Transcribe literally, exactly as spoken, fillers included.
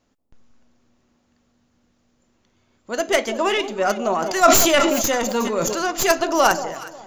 Вот опять я говорю тебе одно, а ты вообще включаешь другое. Что за вообще разногласия?